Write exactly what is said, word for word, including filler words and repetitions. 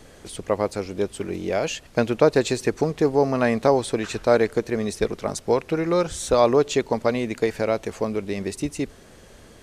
suprafața județului Iași. Pentru toate aceste puncte vom înainta o solicitare către Ministerul Transporturilor să aloce companiei de căi ferate fonduri de investiții.